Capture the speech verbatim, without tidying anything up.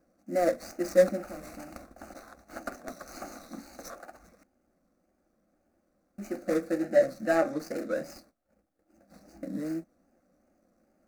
Next, the second question. We should pray for the best. God will save us. And then